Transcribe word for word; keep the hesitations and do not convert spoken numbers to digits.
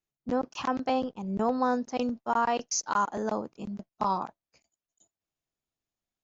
No camping and no mountain bikes are allowed in the park.